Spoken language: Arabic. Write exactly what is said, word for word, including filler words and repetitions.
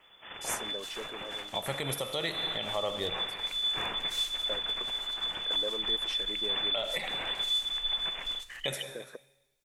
السندوتشات والهبل هو ده. فاكر مستر طارق؟ يا نهار ابيض. فاكر كان دايما بيقف في الشريط يعجبني. آه. كانت